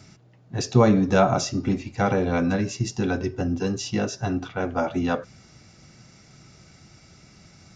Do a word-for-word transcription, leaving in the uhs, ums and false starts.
Esto ayuda a simplificar el análisis de las dependencias entre variables.